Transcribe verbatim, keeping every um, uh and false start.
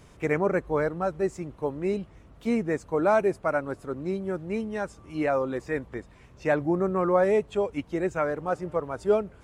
Queremos recoger más de cinco mil kits escolares para nuestros niños, niñas y adolescentes. Si alguno no lo ha hecho y quiere saber más información,